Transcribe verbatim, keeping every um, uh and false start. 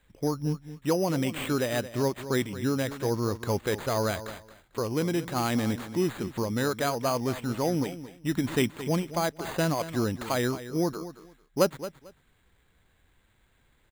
Important, you'll want to make sure to add throat spray to your next order of Cofix R X. For a limited time and exclusive for America Out Loud listeners only, you can save twenty-five percent off your entire order. Let's...